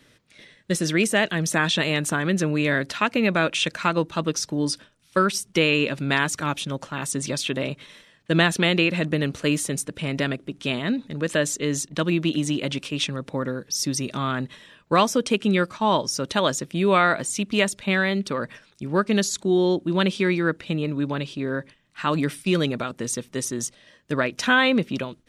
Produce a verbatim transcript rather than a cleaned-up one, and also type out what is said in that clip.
This is Reset. I'm Sasha Ann Simons, and we are talking about Chicago Public Schools' first day of mask-optional classes yesterday. The mask mandate had been in place since the pandemic began, and with us is W B E Z education reporter Susie An. We're also taking your calls, so tell us if you are a C P S parent or you work in a school, we want to hear your opinion. We want to hear how you're feeling about this, if this is the right time, if you don't